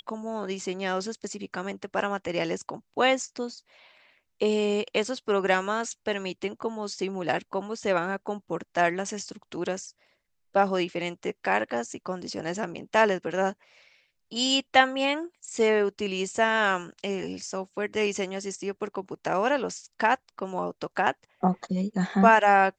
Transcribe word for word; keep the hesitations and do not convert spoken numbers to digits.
como diseñados específicamente para materiales compuestos. Eh, esos programas permiten como simular cómo se van a comportar las estructuras bajo diferentes cargas y condiciones ambientales, ¿verdad? Y también se utiliza mm, el software de diseño asistido por computadora, los C A D, como AutoCAD, Ok, ajá. para